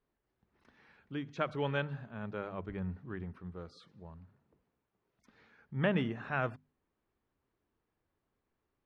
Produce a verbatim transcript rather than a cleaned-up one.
Luke chapter one then, and uh, I'll begin reading from verse one. Many have